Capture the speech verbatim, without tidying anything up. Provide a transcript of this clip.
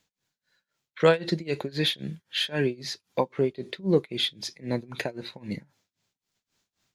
Prior to the acquisition, Shari's operated two locations in Northern California.